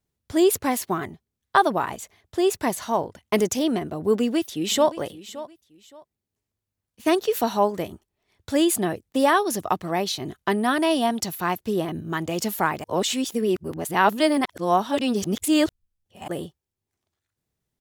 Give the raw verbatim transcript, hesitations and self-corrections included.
please press one. Otherwise, please press hold and a team member will be with you shortly. Thank you for holding. Please note the hours of operation are nine a.m. to five p.m. Monday to Friday.